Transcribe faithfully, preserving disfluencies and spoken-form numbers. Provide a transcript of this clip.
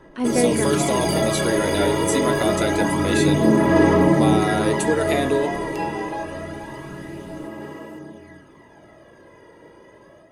I'm very so first off, on the screen right now, you can see my contact information, my Twitter handle,